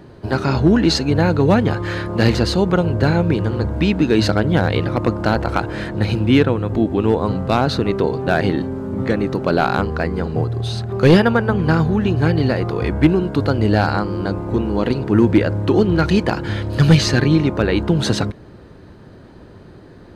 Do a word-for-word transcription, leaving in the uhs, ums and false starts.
nakahuli sa ginagawa niya dahil sa sobrang dami ng nagbibigay sa kanya ay nakapagtataka na hindi raw napupuno ang baso nito dahil ganito pala ang kanyang modus. Kaya naman nang nahuli nga nila ito, eh binuntutan nila ang nagkunwaring pulubi at doon nakita na may sarili pala itong sasakyan.